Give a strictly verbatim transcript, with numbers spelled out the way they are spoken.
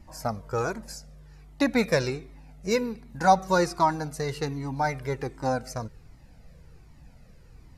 some curves. Typically, in drop wise condensation, you might get a curve some